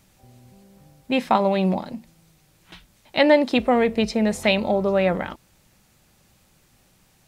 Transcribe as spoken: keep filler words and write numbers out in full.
the following one. And then keep on repeating the same all the way around.